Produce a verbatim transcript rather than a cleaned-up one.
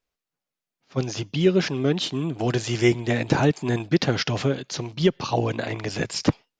Von sibirischen Mönchen wurde sie wegen der enthaltenen Bitterstoffe zum Bierbrauen eingesetzt.